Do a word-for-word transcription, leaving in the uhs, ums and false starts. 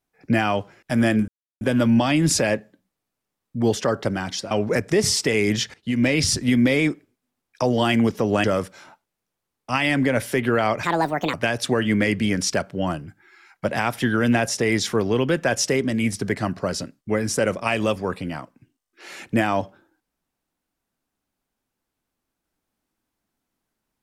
Now, and then, then the mindset will start to match that. At this stage, you may, you may align with the language of, I am going to figure out how to love working out. That's where you may be in step one. But after you're in that stage for a little bit, that statement needs to become present, where instead of I love working out. Now,